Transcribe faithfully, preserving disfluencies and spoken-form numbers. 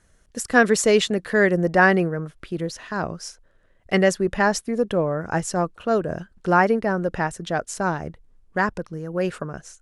This conversation occurred in the dining room of Peter's house, and as we passed through the door, I saw Clodagh gliding down the passage outside, rapidly away from us.